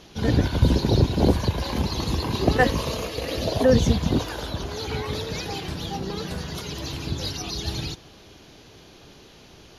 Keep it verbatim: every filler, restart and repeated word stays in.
दूर से